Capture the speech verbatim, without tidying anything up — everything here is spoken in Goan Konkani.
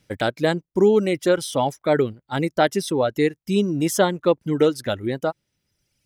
कार्टांतल्यान प्रो नेचर सौंफ काडून आनी ताचे सुवातेर तीन निसिन कप नूडल्स घालूं येता?